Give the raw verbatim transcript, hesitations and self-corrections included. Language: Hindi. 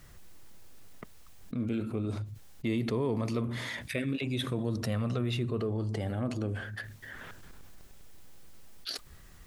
बिल्कुल। यही तो मतलब फैमिली किसको बोलते हैं, मतलब इसी को तो बोलते हैं ना मतलब।